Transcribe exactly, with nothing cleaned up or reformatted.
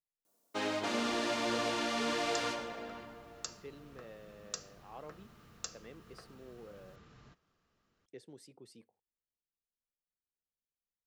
فيلم آه، عربي. تمام، اسمه آه، اسمه سيكو سيكو.